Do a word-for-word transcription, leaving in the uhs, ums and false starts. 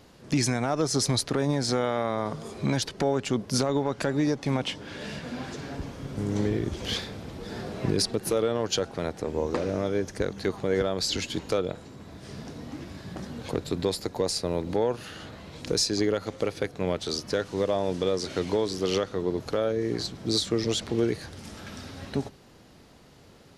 Изненада с настроение за нещо повече от загуба. Как видят и матч? Ми... Ние сме царя на очакванията в България. Нали? Така, отидохме да играем срещу Италия, който е доста класен отбор. Те си изиграха перфектно матча за тях. Рано отбелязаха гол, задържаха го до края и заслужено си победиха.